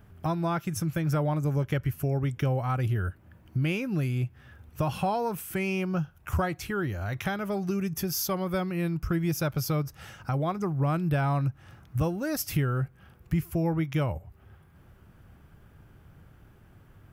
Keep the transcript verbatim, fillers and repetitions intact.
unlocking some things I wanted to look at before we go out of here. Mainly the Hall of Fame criteria. I kind of alluded to some of them in previous episodes. I wanted to run down the list here before we go.